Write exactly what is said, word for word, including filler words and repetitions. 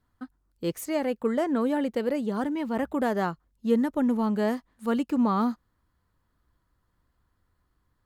X ray அறைக்குள்ள நோயாளி தவிர யாருமே வரக்கூடாதா? என்ன பண்ணுவாங்க? வலிக்குமா?